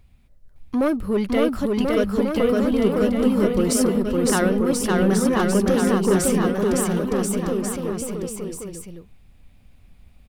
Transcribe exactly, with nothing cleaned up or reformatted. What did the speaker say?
মই ভুল তাৰিখত টিকট বুক কৰিবলৈ নিৰ্বন্দী হৈ পৰিছোঁ কাৰণ মই চাৰি মাহৰ আগতে গৈছিলোঁ।